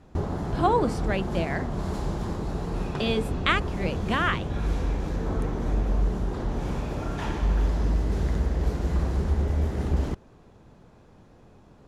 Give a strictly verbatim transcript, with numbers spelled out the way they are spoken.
post right there is accurate guy.